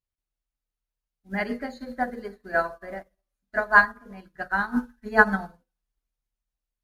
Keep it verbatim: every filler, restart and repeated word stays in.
Una ricca scelta delle sue opere si trova anche nel Grand Trianon.